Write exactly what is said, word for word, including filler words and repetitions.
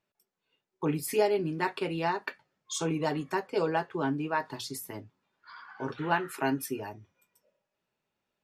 Poliziaren indarkeriak solidaritate olatu handi bat hasi zen, orduan Frantzian.